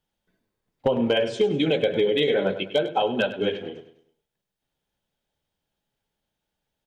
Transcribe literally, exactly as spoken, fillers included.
Conversión de una categoría gramatical a un adverbio.